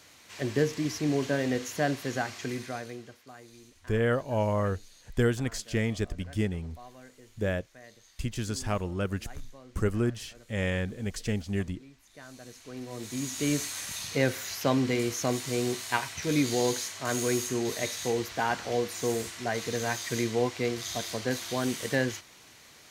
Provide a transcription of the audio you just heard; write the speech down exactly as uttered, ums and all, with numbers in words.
And this D C motor in itself is actually driving the flywheel. There are there is an exchange at the beginning that teaches us how to leverage privilege, and an exchange near the scam that is going on these days. If someday something actually works, I'm going to expose that also, like it is actually working. But for this one, it is